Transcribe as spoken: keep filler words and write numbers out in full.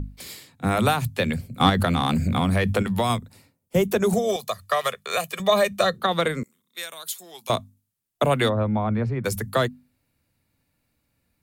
ää, lähtenyt aikanaan. On heittänyt vaan, heittänyt huulta, kaveri, lähtenyt vaan heittää kaverin vieraaksi huulta radio-ohjelmaan ja siitä sitten kaikki